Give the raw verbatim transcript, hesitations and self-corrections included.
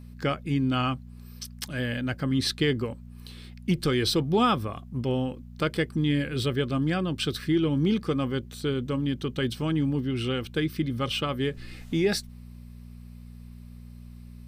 i na, na Kamińskiego. I to jest obława, bo tak jak mnie zawiadamiano przed chwilą, Milko nawet do mnie tutaj dzwonił, mówił, że w tej chwili w Warszawie jest